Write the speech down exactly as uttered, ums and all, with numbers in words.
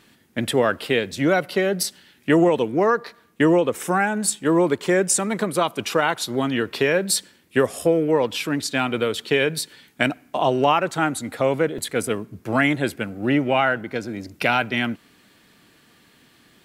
and to our kids. You have kids, your world of work, your world of friends, your world of kids, something comes off the tracks with one of your kids, your whole world shrinks down to those kids. And a lot of times in COVID, it's because the brain has been rewired because of these goddamn